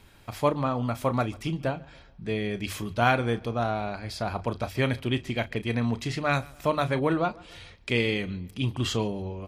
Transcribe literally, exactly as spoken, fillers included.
forma, una forma distinta de disfrutar de todas esas aportaciones turísticas que tienen muchísimas zonas de Huelva, que incluso